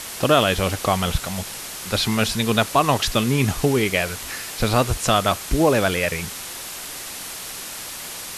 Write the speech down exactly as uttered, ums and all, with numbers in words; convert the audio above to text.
todella iso se kamelska, mutta tässä myös niin nämä panokset on niin huikeat, että sä saatat saada puolivälierin